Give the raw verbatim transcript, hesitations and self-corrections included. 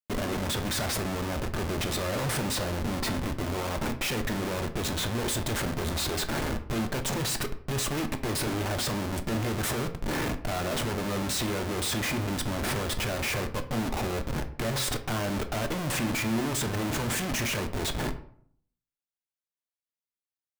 elements of assessing when other privileges. I often say that meeting people who are shaping the world of business and lots of different businesses. The, the twist this week is that we have someone who's been here before. Uh, that's Robin Rowan, C E O of Real Sushi. He's my first Jazz Shaper Encore guest, and uh, in the future you'll also hear from future shapers.